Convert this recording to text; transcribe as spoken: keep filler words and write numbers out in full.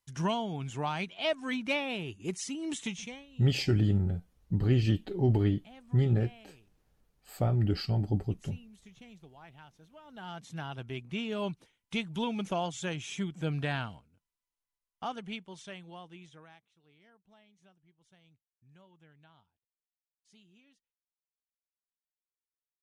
drones, right? Every day. It seems to change. Micheline, Brigitte Aubry Ninette, femme de chambre breton. The White House says, well, no, it's not a big deal. Dick Blumenthal says shoot them down. Other people saying, well, these are actually airplanes. And other people saying, no, they're not. See, here's